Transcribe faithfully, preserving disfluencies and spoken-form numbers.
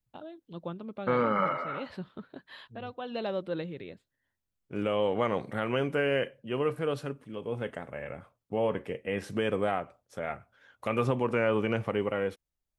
A ver, ¿no cuánto me pagarían por hacer Ah, eso? Pero ¿cuál de las dos tú elegirías? Lo, bueno, realmente yo prefiero ser piloto de carrera, porque es verdad, o sea, ¿cuántas oportunidades tú tienes para ir para eso?